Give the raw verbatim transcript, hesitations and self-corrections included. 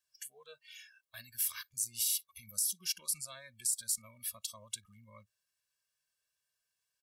wurde. Einige fragten sich, ob ihm was zugestoßen sei, bis der Snowden-Vertraute Greenwald